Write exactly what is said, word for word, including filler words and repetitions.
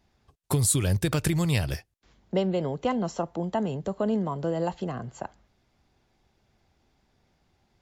consulente patrimoniale. Benvenuti al nostro appuntamento con il mondo della finanza.